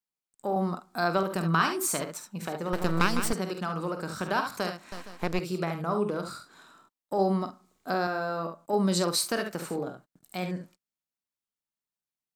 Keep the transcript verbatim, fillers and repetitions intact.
om uh, welke mindset, in feite, welke mindset heb ik nodig, welke gedachten heb ik hierbij nodig om, uh, om mezelf sterk te voelen. En